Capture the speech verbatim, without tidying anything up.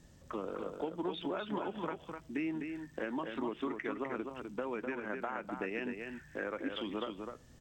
قبرص وأزمة أخرى بين مصر وتركيا ظهرت بوادرها بعد بيان رئيس وزراء